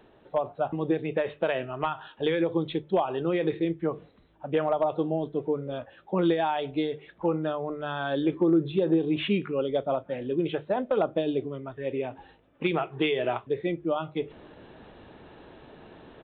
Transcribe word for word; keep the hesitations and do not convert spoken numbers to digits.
forza modernità estrema, ma a livello concettuale. Noi ad esempio abbiamo lavorato molto con, con le alghe, con l'ecologia del riciclo legata alla pelle, quindi c'è sempre la pelle come materia prima vera, ad esempio anche